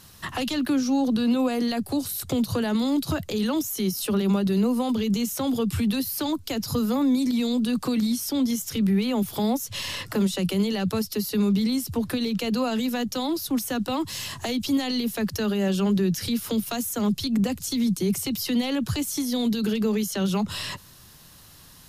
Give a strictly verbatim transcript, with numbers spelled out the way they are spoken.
À quelques jours de Noël, la course contre la montre est lancée. Sur les mois de novembre et décembre, plus de cent quatre-vingts millions de colis sont distribués en France. Comme chaque année, la Poste se mobilise pour que les cadeaux arrivent à temps sous le sapin. À Épinal, les facteurs et agents de tri font face à un pic d'activité exceptionnel. Précision de Grégory Sergent.